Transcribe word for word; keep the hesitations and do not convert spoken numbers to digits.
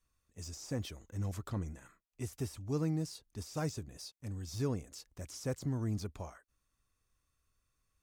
is essential in overcoming them. It's this willingness, decisiveness, and resilience that sets Marines apart.